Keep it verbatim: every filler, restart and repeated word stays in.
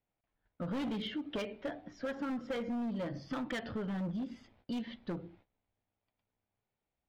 Rue des Chouquettes, soixante-seize mille cent quatre-vingt-dix Yvetot